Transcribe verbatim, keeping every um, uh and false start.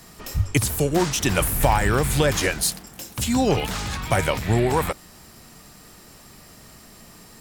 It's forged in the fire of legends, fueled by the roar of